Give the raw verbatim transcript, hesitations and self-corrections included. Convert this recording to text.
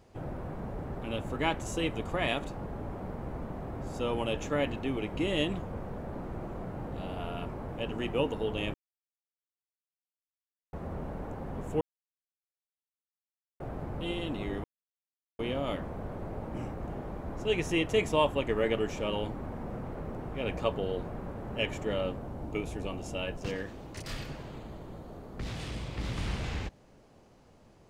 And I forgot to save the craft. So when I tried to do it again, uh, I had to rebuild the whole damn before. And here we are. So you can see, it takes off like a regular shuttle. Got a couple extra boosters on the sides there.